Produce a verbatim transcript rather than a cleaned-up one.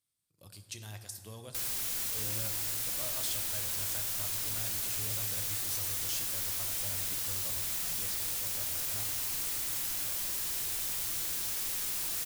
akik csinálják ezt a dolgot, csak az sem feltétlenül feltétlenül mert biztos, hogy az emberek is húsz százalékos sikert akarnak felelni bitcoinban, hogy már győztek a gondolatnak.